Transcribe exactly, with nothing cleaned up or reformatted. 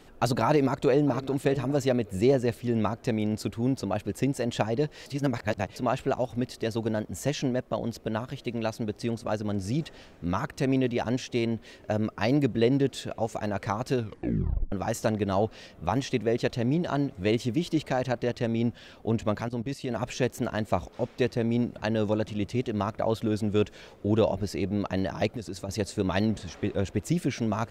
Also gerade im aktuellen Marktumfeld haben wir es ja mit sehr, sehr vielen Marktterminen zu tun, zum Beispiel Zinsentscheide. Diese Markttermine zum Beispiel auch mit der sogenannten Session Map bei uns benachrichtigen lassen, beziehungsweise man sieht Markttermine, die anstehen, ähm, eingeblendet auf einer Karte. Man weiß dann genau, wann steht welcher Termin an, welche Wichtigkeit hat der Termin und man kann so ein bisschen abschätzen einfach, ob der Termin eine Volatilität im Markt auslösen wird oder ob es eben ein Ereignis ist, was jetzt für meinen spe- äh, spezifischen Markt